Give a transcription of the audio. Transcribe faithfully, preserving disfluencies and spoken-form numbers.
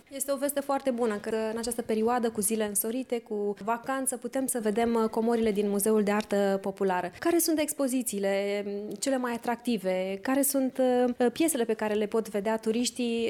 Este o veste foarte bună că în această perioadă, cu zile însorite, cu vacanță, putem să vedem comorile din Muzeul de Artă Populară. Care sunt expozițiile cele mai atractive? Care sunt piesele pe care le pot vedea turiștii